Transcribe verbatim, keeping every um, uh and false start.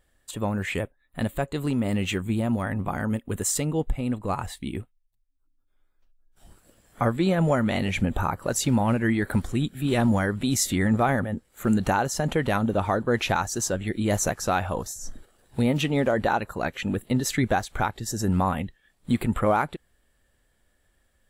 of ownership and effectively manage your VMware environment with a single pane of glass view. Our VMware Management Pack lets you monitor your complete VMware vSphere environment, from the data center down to the hardware chassis of your E S X i hosts. We engineered our data collection with industry best practices in mind. You can proactively